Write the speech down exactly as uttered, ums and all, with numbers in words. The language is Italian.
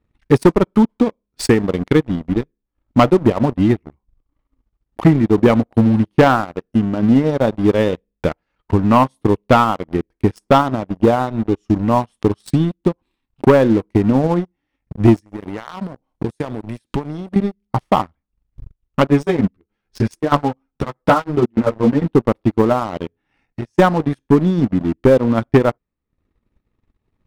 E soprattutto sembra incredibile, ma dobbiamo dirlo. Quindi dobbiamo comunicare in maniera diretta col nostro target che sta navigando sul nostro sito quello che noi desideriamo o siamo disponibili a fare. Ad esempio, se stiamo trattando di un argomento particolare e siamo disponibili per una terapia